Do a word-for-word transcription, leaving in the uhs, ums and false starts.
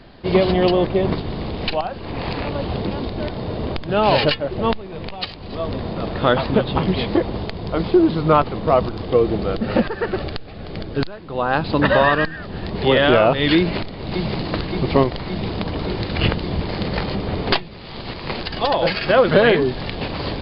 You get when you're a little kid? What? Like a hamster? No. It smells like the plastic welding stuff. Car smell. I'm sure, I'm sure this is not the proper disposal method. Is that glass on the bottom? Yeah, yeah, maybe. What's wrong? Oh, that was hey.